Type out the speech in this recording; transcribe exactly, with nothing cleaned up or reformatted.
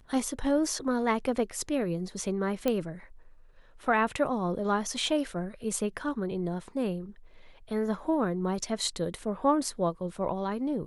I suppose my lack of experience was in my favor, for after all Eliza Schaefer is a common enough name, and the Horn might have stood for Hornswoggle for all I knew.